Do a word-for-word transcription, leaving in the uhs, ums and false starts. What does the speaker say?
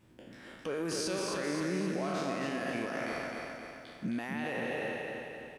But it was so crazy watching the internet be like mad at